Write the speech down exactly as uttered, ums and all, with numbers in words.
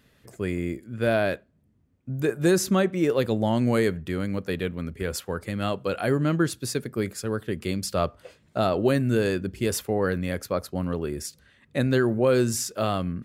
that th this might be like a long way of doing what they did when the P S four came out, but I remember specifically because I worked at GameStop uh, when the the P S four and the Xbox One released, and there was um,